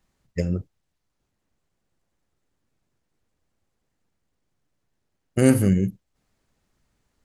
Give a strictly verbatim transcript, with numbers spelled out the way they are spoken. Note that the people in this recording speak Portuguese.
Entendo. Uhum.